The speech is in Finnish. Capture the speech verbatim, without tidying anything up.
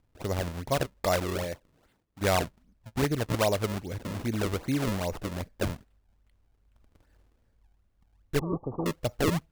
se vähän niin karkkailee, ja tietyllä tavalla se niin ehkä silloin se filmauskin, että se kuulostaa suutta